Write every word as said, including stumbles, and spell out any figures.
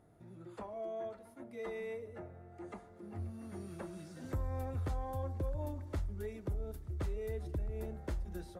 Hard to forget. Mm, it's a long, hard road, gray rough edge land to the sun.